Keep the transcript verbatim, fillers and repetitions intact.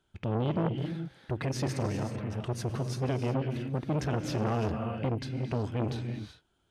Dormido, du kennst die Story, ja, ich muss ja trotzdem kurz wiedergeben. Und international, int, do, int.